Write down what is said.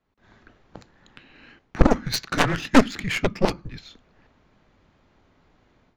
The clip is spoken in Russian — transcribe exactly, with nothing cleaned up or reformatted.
поезд королевский шотландец.